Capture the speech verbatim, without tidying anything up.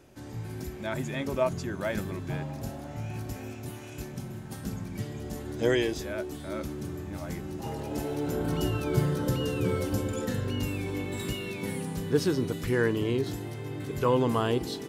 Now he's angled off to your right a little bit. There he is. Yeah. Uh, you don't like it. This isn't the Pyrenees, the Dolomites,